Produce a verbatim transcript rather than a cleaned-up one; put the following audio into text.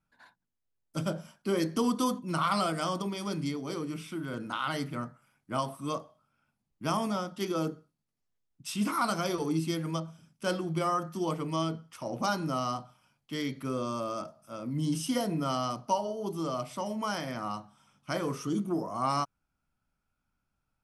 对，都都拿了，然后都没问题，我有就试着拿了一瓶儿然后喝，然后呢，这个其他的还有一些什么在路边儿做什么炒饭呐、这个呃米线呐、包子啊、烧麦啊，还有水果儿啊。